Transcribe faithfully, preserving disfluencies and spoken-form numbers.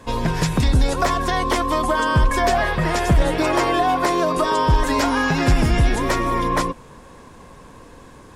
Can never take you for granted. Steadily loving your body.